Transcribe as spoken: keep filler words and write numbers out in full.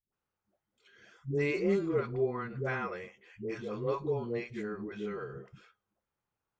The Ingrebourne Valley is a local nature reserve.